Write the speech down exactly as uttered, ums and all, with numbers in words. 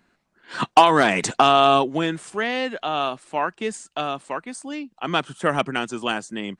All right. Uh, when Fred uh, Farkas uh, Farkasley, I'm not sure how to pronounce his last name,